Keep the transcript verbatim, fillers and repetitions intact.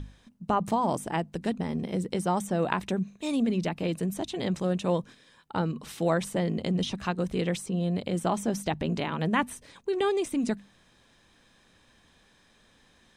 Bob Falls at the Goodman is, is also, after many, many decades and such an influential um, force in, in the Chicago theater scene, is also stepping down. And that's, we've known these things are